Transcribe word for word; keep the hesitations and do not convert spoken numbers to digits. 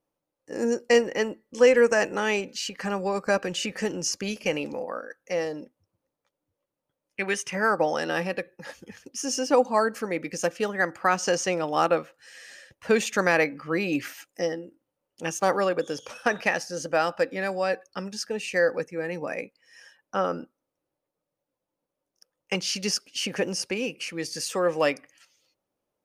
And and and later that night, she kinda woke up and she couldn't speak anymore, and it was terrible, and I had to this is so hard for me because I feel like I'm processing a lot of post-traumatic grief, and that's not really what this podcast is about, but you know what? I'm just gonna share it with you anyway. Um, and she just she couldn't speak. She was just sort of like